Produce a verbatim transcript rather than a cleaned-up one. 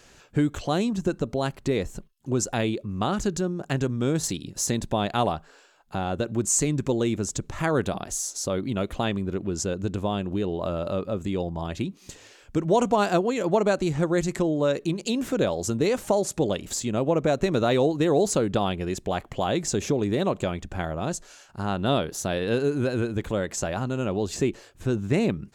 who claimed that the Black Death was a martyrdom and a mercy sent by Allah uh, that would send believers to paradise. So, you know, claiming that it was uh, the divine will uh, of the Almighty. But what about uh, what about the heretical uh, in, infidels and their false beliefs? You know, what about them? Are they all? They're also dying of this black plague, so surely they're not going to paradise. Ah, uh, no. Say uh, the, the clerics say, ah, oh, no, no, no. Well, you see, for them,